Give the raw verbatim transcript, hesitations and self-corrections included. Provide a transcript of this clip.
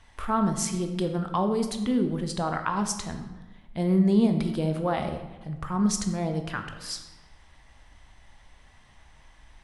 promise he had given always to do what his daughter asked him, and in the end he gave way and promised to marry the Countess.